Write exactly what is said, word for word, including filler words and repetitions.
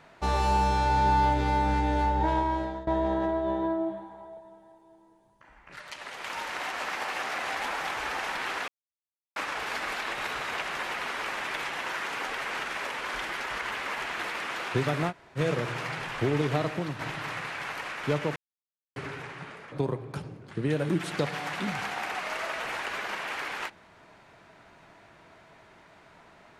Hyvät herrat, huuliharpun jako Turkka. Ja vielä yksi tap.